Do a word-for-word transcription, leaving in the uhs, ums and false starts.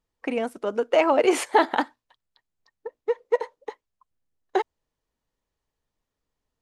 Criança toda aterrorizada.